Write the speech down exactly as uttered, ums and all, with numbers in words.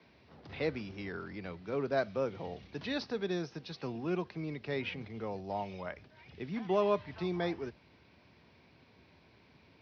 heavy here, you know, go to that bug hole. The gist of it is that just a little communication can go a long way. If you blow up your teammate with